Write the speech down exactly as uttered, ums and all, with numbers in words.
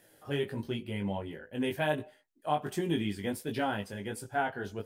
played a complete game all year. And they've had opportunities against the Giants and against the Packers with